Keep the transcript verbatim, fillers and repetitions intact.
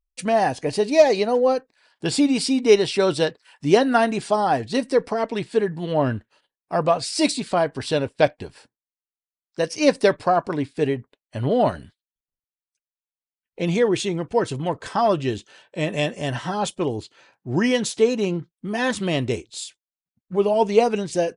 mask. I said, yeah, you know what? The C D C data shows that the N ninety-fives, if they're properly fitted and worn, are about sixty-five percent effective. That's if they're properly fitted and worn. And here we're seeing reports of more colleges and, and, and hospitals reinstating mask mandates with all the evidence that